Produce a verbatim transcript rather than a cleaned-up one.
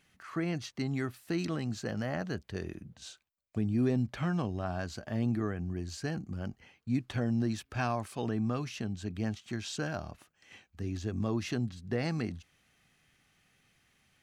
entrenched in your feelings and attitudes. When you internalize anger and resentment, you turn these powerful emotions against yourself. These emotions damage